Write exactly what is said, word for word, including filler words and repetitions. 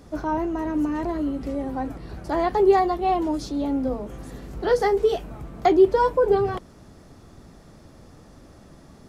kalian marah-marah gitu ya kan, soalnya kan dia anaknya emosian tuh. Terus nanti tadi tuh aku udah